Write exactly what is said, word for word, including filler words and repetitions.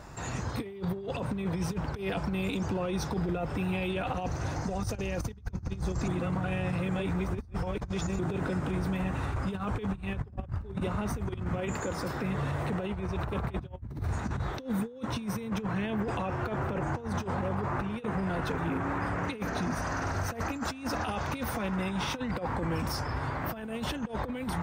कि वो अपने विज़िट पे अपने एम्प्लॉइज़ को बुलाती हैं, या आप बहुत सारे ऐसे भी कंट्रीज़ होती हैं, हम आए हैं हम इंग्लिश और इंग्लिश नहीं उधर कंट्रीज़ में हैं, यहाँ पे भी हैं, तो आपको यहाँ से वो इनवाइट कर सकते हैं कि भाई विज़िट करके जाओ। तो वो चीज़ें जो हैं वो आपका पर्पस जो है वो क्लियर होना चाहिए, एक चीज़। सेकंड चीज़, आपके फाइनेंशियल डॉक्यूमेंट्स फाइनेंशियल डॉक्यूमेंट्स